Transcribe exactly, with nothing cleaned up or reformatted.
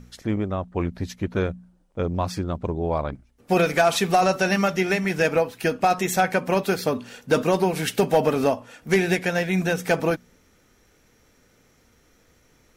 сливи на политичките маси на проговарање. Поред Гаши, владата нема дилеми да Европскиот пат и сака процесот да продолжи што побрзо. Вели дека на еден денска број